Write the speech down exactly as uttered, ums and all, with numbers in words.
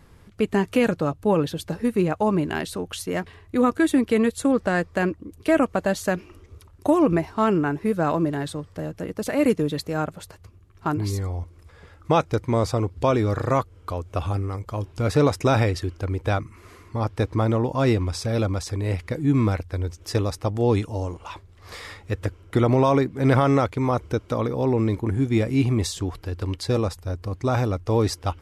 pitää kertoa puolisosta hyviä ominaisuuksia. Juha, kysynkin nyt sulta, että kerropa tässä kolme Hannan hyvää ominaisuutta, jota, jota sä erityisesti arvostat Hannassa. Joo. Mä ajattelin, että mä oon saanut paljon rakkautta Hannan kautta ja sellaista läheisyyttä, mitä mä ajattelin, että mä en ollut aiemmassa elämässäni ehkä ymmärtänyt, että sellaista voi olla. Että kyllä mulla oli, ennen Hannaakin mä ajattelin, että oli ollut niin kuin hyviä ihmissuhteita, mutta sellaista, että oot lähellä toista